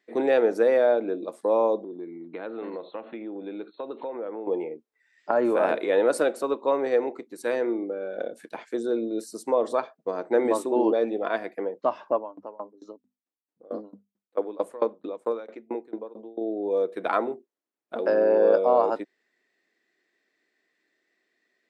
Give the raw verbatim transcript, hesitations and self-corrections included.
يكون لها مزايا للافراد وللجهاز المصرفي وللاقتصاد القومي عموما يعني. ايوه يعني مثلا الاقتصاد القومي هي ممكن تساهم في تحفيز الاستثمار صح، وهتنمي السوق المالي معاها كمان. صح طبعا طبعا بالظبط. آه. طب والافراد الافراد اكيد ممكن برضو تدعمه او اه, آه